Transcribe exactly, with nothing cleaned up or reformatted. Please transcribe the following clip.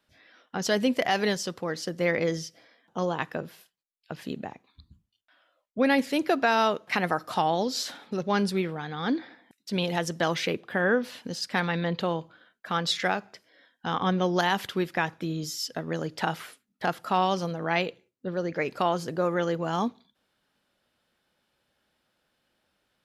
Uh, so I think the evidence supports that there is a lack of, of feedback. When I think about kind of our calls, the ones we run on, to me, it has a bell-shaped curve. This is kind of my mental construct. Uh, on the left, we've got these uh, really tough, tough calls. On the right, the really great calls that go really well.